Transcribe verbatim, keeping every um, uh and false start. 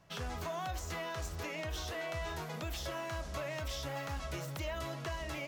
Вовсе остывшие, бывшая, бывшая, везде удали.